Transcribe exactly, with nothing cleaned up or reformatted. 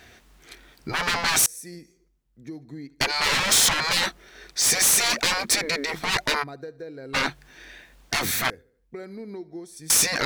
Nɔnɔme si dzogoe eneawo sɔ na sisi aŋutiɖiɖi ƒe amadede le la, eve kple nunogo sisi